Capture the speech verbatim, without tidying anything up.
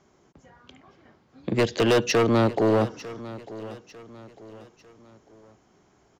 вертолет черная акула